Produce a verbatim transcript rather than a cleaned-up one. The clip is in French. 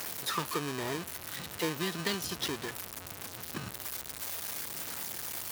Två kommunal, det är vid altitude.